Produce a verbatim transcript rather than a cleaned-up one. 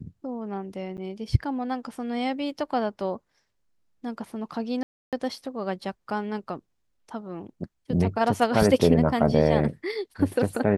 そうなんだよね。で、しかもなんかそのエアビーとかだと、なんかその鍵の私とかが若干なんか多分、ちょっとめっち宝ゃ探し的疲れてるな感じじゃん。中で、めっそうそう。ちゃ疲れ